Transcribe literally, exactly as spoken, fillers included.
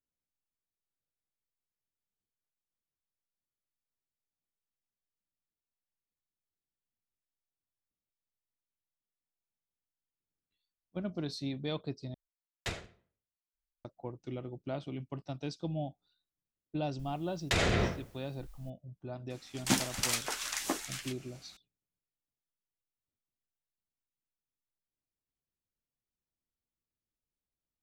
Bueno, pero sí veo que tiene a corto y largo plazo. Lo importante es como plasmarlas y tal vez se puede hacer como un plan de acción para poder cumplirlas.